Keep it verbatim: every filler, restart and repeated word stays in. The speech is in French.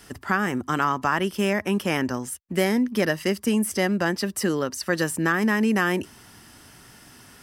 with Prime on all body care and candles. Then get a fifteen stem bunch of tulips for just nine ninety-nine.